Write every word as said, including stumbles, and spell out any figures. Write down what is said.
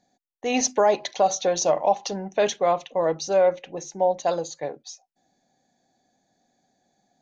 These bright clusters are often photographed or observed with small telescopes.